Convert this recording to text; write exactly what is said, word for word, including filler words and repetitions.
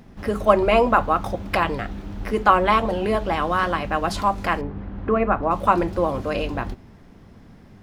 คือคนแม่งแบบว่าคบกันอะคือตอนแรกมันเลือกแล้วว่าอะไรแปลว่าชอบกันด้วยแบบว่าความเป็นตัวของตัวเองแบบ